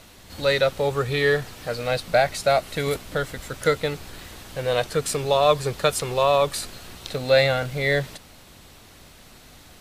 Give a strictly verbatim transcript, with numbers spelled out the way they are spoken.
laid up over here. Has a nice backstop to it, perfect for cooking. And then I took some logs and cut some logs to lay on here.